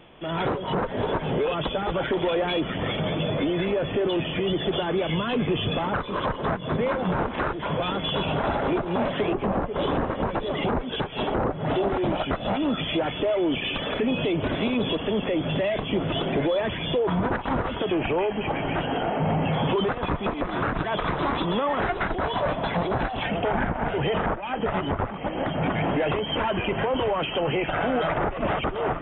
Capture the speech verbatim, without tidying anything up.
na água. Eu achava que o Goiás iria ser um time que daria mais espaço, deu mais espaço no início dos vinte até os trinta e cinco, trinta e sete, o Goiás tomou conta do jogo. Fluminense não acabou, o Washington recuado, e a gente sabe que quando o Washington recua